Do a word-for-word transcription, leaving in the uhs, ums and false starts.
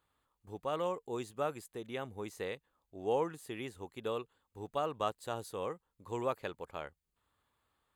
ভূপালৰ Aishbagh stadium হৈছে world series hockey দল ভূপাল বাদশ্বাহ্ছৰ ঘৰুৱা খেলপথাৰ।